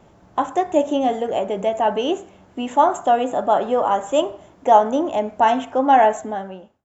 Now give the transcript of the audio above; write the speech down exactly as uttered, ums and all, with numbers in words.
after taking a look at the database we found stories about Yeo Ah Seng Gao Ning and Punch Coomaraswamy